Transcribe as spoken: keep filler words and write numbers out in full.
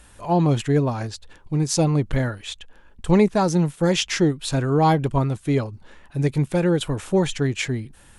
almost realized when it suddenly perished. twenty thousand fresh troops had arrived upon the field, and the Confederates were forced to retreat.